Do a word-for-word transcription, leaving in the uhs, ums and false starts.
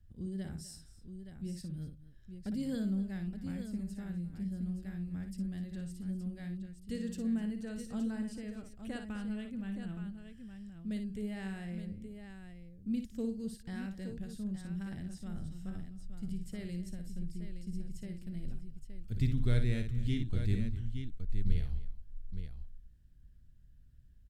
ude i deres virksomhed. Og de havde nogle gange marketingansvarlige, de havde nogle gange marketing managers, de havde nogle gange digital managers, online chefer. Kært barn har rigtig mange navne. Men det er, mit fokus er den person, som har ansvaret for de digitale indsatser, de, de digitale kanaler. Og det du gør, det er, at du hjælper dem med